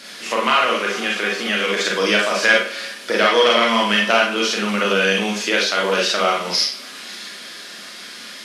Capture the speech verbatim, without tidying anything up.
Informar aos veciños e veciñas do que se podía facer, pero agora van aumentando ese número de denuncias, agora xa vamos